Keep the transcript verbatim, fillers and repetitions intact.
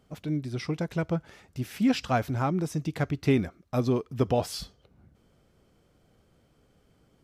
auf den, diese Schulterklappe, die vier Streifen haben, das sind die Kapitäne, also The Boss.